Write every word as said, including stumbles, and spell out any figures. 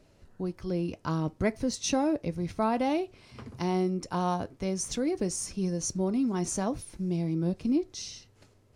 weekly uh, breakfast show every Friday, and uh, there's three of us here this morning. Myself, Mary Merkinich.